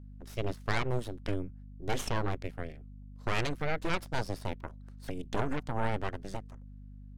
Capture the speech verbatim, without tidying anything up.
With the famous Brown Moves of Doom, this show might be for you. Planning for your tax bills this April, so you don't have to worry about a zipper.